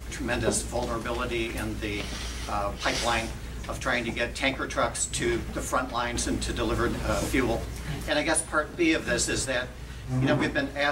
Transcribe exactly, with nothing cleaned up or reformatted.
Tremendous vulnerability in the uh, pipeline of trying to get tanker trucks to the front lines and to deliver uh, fuel. And I guess part B of this is that, you know, we've been asked